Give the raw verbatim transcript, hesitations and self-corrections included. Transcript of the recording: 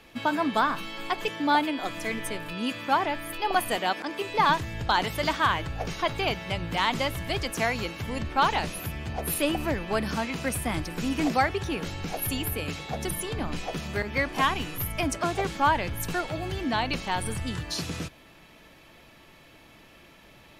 pangamba at tikman ng alternative meat products na masarap ang timpla para sa lahat. Hatid ng Nanda's Vegetarian Food Products. Savor one hundred percent vegan barbecue, sisig, tocino, burger patties, and other products for only ninety pesos each.